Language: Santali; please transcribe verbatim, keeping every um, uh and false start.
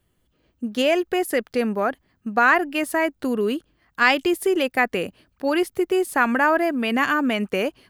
ᱜᱮᱞ ᱯᱮ ᱥᱮᱯᱴᱮᱢᱵᱚᱨ ᱵᱟᱨ ᱜᱮᱥᱟᱭ ᱛᱩᱨᱩᱭ ᱟᱭ ᱴᱤ ᱥᱤ ᱞᱮᱠᱟᱛᱮ ᱯᱚᱨᱤᱥᱛᱷᱤᱛᱤ ᱥᱟᱢᱲᱟᱣ ᱨᱮ ᱢᱮᱱᱟᱜᱼᱟ ᱢᱮᱱᱛᱮ